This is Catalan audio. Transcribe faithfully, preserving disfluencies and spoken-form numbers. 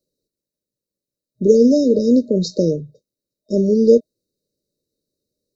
Brolla gran i constant, amb un lleu